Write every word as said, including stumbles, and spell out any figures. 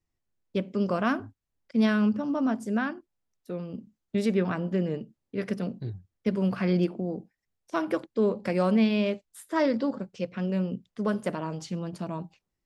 예쁜 거랑 그냥 평범하지만 좀 유지 비용 안 드는 이렇게 좀 음. 대부분 관리고 성격도 그러니까 연애 스타일도 그렇게 방금 두 번째 말한 질문처럼